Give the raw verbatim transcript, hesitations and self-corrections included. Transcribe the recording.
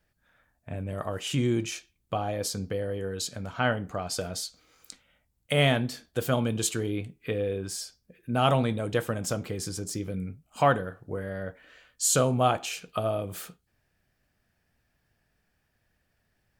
And there are huge bias and barriers in the hiring process. And the film industry is not only no different, in some cases, it's even harder, where so much of